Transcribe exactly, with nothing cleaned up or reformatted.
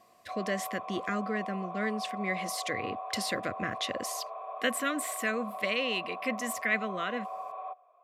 told us that the algorithm learns from your history to serve up matches. That sounds so vague. It could describe a lot of...